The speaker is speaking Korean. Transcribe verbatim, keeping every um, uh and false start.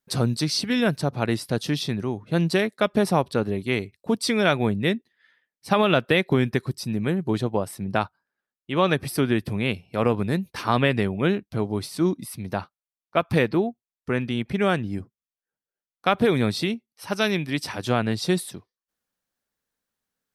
전직 십일 년차 바리스타 출신으로 현재 카페 사업자들에게 코칭을 하고 있는 삼월라떼 고윤태 코치님을 모셔보았습니다. 이번 에피소드를 통해 여러분은 다음의 내용을 배워볼 수 있습니다. 카페에도 브랜딩이 필요한 이유, 카페 운영 시 사장님들이 자주 하는 실수,